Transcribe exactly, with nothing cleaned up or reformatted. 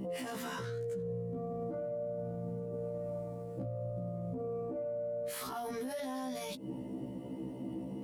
Ever. Frau Müller lächelt.